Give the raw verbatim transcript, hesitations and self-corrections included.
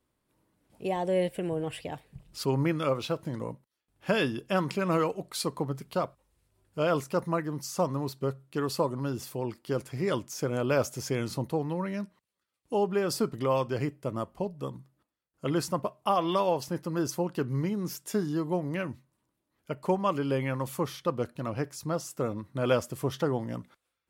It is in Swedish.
Ja, då är det förmodligen norska. Så min översättning då. Hej, äntligen har jag också kommit ikapp. Jag har älskat Margit Sandemos böcker och Sagan om Isfolket helt sedan jag läste serien som tonåringen. Och blev superglad jag hittade den här podden. Jag lyssnar på alla avsnitt om Isfolket minst tio gånger. Jag kom aldrig längre än de första böckerna av Häxmästaren när jag läste första gången.